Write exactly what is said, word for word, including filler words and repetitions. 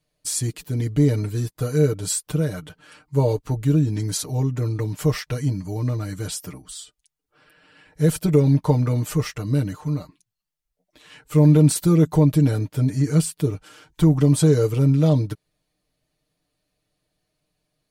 Sikten i benvita ödesträd var på gryningsåldern de första invånarna i Västerås. Efter dem kom de första människorna. Från den större kontinenten i öster tog de sig över en land